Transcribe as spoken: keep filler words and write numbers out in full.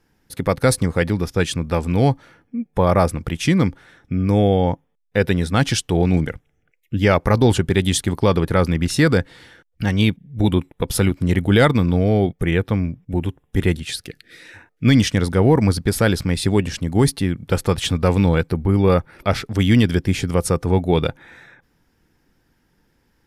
Подкаст не выходил достаточно давно, по разным причинам, но это не значит, что он умер. Я продолжу периодически выкладывать разные беседы. Они будут абсолютно нерегулярно, но при этом будут периодически. Нынешний разговор мы записали с моей сегодняшней гостьей достаточно давно. Это было аж в июне две тысячи двадцатого года.